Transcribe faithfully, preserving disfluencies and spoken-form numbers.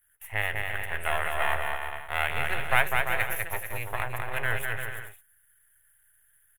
ten, ten dollars off. Uh, using price, price, hopefully find some winners.